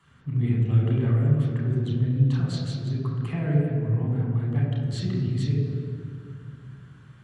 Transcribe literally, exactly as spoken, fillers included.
When we had loaded our elephant with as many tusks as it could carry and were on our way back to the city, he said,